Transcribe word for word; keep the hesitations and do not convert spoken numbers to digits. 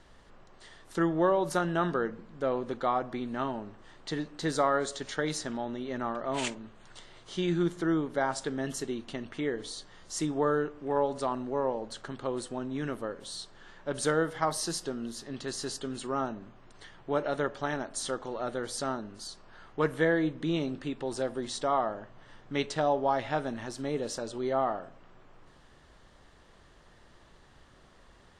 Through worlds unnumbered, though the God be known, 'tis ours to trace him only in our own. He who through vast immensity can pierce, see wor- worlds on worlds compose one universe. Observe how systems into systems run, what other planets circle other suns, what varied being peoples every star, may tell why heaven has made us as we are.